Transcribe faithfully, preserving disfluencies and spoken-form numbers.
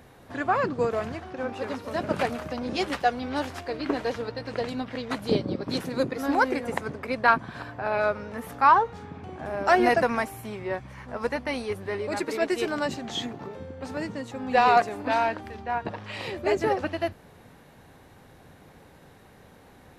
Открывают гору, а некоторые вообще... Пойдем туда, пока никто не едет, там немножечко видно даже вот эту долину привидений. Вот если вы присмотритесь, ну, вот гряда э, скал э, а на этом так... массиве, вот это и есть долина Лучше привидений. Посмотрите на наши джипы, посмотрите, на чем мы да, едем. Да, да, да. Вот этот